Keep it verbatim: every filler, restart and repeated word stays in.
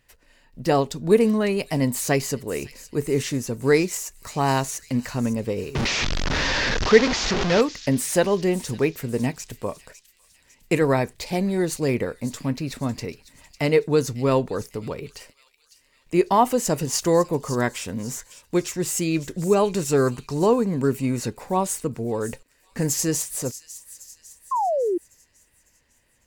dealt wittingly and incisively with issues of race, class, and coming of age. Critics took note and settled in to wait for the next book. It arrived ten years later in twenty twenty, and it was well worth the wait. The Office of Historical Corrections, which received well-deserved glowing reviews across the board, consists of